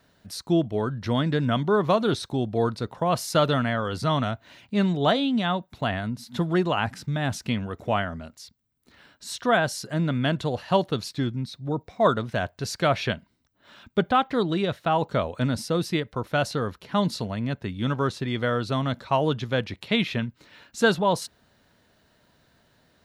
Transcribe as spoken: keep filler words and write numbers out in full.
The school board joined a number of other school boards across southern Arizona in laying out plans to relax masking requirements. Stress and the mental health of students were part of that discussion. But Doctor Leah Falco, an associate professor of counseling at the University of Arizona College of Education, says while